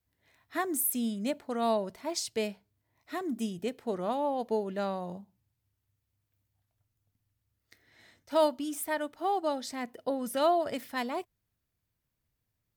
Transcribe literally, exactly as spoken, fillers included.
هم سینه پر آتش به، هم دیده پر آب اولی. تا بی سر و پا باشد اوضاع فلک،